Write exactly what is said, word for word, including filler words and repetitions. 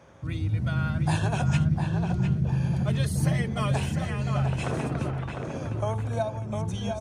Really bad, really bad. I'm just saying no, just saying no. Hopefully I won't need to use